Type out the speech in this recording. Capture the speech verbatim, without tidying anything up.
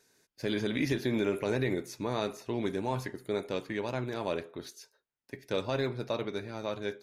Sellisel viisil sündinud planeeringud, majad, ruumid ja maastikud kõnetavad kõige paremini avalikkust, tekitavad harjumuse tarbida head arhitektuuri